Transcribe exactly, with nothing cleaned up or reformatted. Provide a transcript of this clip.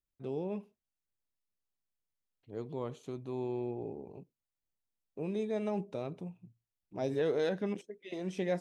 Do, eu gosto do. O Niga não tanto. Mas eu, é que eu não cheguei, eu não cheguei a